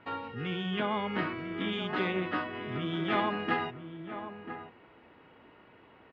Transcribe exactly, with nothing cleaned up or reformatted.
নিয়ম ই যে নিয়ম